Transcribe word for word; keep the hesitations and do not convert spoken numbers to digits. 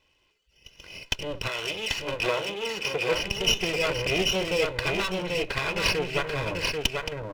In Paris und London veröffentlichte er mehrere panamerikanische Sanger.